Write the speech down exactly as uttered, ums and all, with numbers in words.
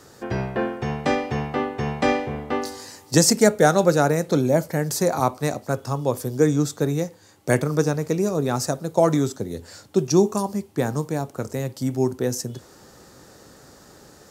जैसे कि आप पियानो बजा रहे हैं तो लेफ्ट हैंड से आपने अपना थंब और फिंगर यूज़ करी है पैटर्न बजाने के लिए और यहाँ से आपने कॉर्ड यूज़ करी है। तो जो काम एक पियानो पे आप करते हैं या कीबोर्ड पे या सिंथ